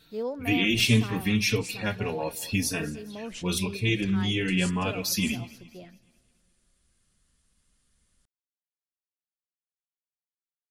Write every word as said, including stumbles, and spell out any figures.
The ancient provincial capital of Hizen was located near Yamato City.